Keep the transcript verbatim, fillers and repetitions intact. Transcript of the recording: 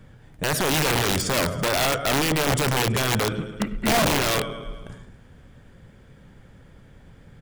And that's what you gotta know yourself. But I, I maybe I'm jumping the gun, but you know,